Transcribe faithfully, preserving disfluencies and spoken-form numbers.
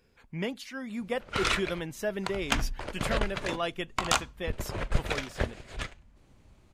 Make sure you get it to them in seven days, determine if they like it and if it fits before you send it.